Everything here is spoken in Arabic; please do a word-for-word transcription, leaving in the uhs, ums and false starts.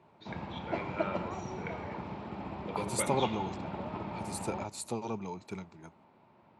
ما هتستغرب بتقبلش. لو قلت هتست... هتستغرب لو قلت لك بجد.